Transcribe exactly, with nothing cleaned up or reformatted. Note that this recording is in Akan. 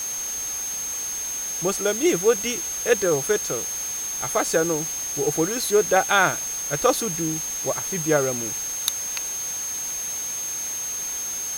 Muslimni vodi Eid al-Fitr afahyɛ no wɔ oforisuo da a ɛtɔ so du wɔ afe biara mu.